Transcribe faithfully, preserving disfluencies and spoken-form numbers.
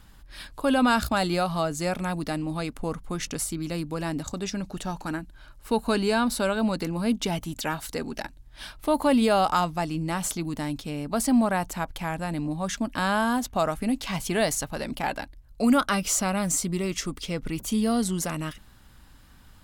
کلا مخملیا حاضر نبودن موهای پرپشت و سیبیلای بلند خودشونو کوتاه کنن. فوکولیا هم سراغ مدل موهای جدید رفته بودن. فوکولیا اولین نسلی بودن که واسه مرتب کردن موهاشون از پارافین و کتیرا استفاده می‌کردن. اونا اکثرا سیبیلای چوب کبریتی یا زوزنق